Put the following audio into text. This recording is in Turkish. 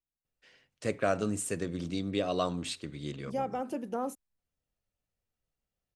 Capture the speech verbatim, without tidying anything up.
Tekrardan hissedebildiğim bir alanmış gibi geliyor Ya bana. ben tabii dans